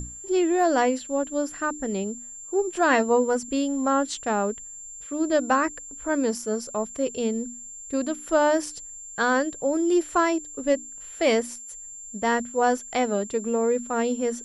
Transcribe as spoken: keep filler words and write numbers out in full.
He realized what was happening. Hoopdriver was being marched out through the back premises of the inn to the first and only fight with fists that was ever to glorify his